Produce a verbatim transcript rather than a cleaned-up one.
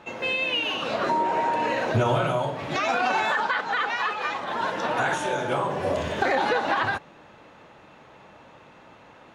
No, I don't. Actually, I don't.